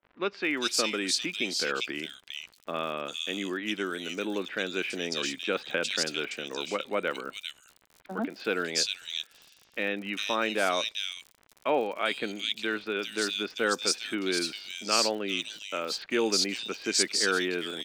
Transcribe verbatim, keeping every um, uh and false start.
let's say you were somebody seeking therapy, uh, and you were either in the middle of transitioning or you just had transition or wh- whatever, uh-huh. or considering it, and you find out, oh, I can. There's a there's this therapist who is not only uh, skilled in these specific areas and